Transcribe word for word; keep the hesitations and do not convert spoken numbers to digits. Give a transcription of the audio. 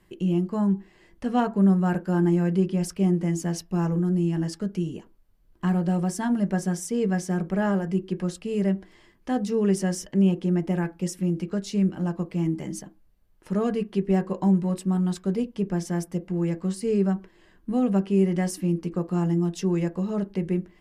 Ien kong, tavakunon varkaana joi digias kentensä paalun on ialesko tiia. Arodauva samlipasas siivasar braala dikkipos kiire, ta juulisas niekime terakkes vintiko chim lako kentensä. Frodikkipiako ombudsmannosko dikkipasas te puujako siiva, volva kiiridas vintiko kaalengo chuujako horttipi,